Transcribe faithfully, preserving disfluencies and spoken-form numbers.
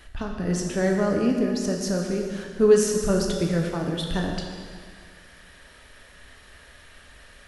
Papa isn't very well either, said Sophie, who was supposed to be her father's pet.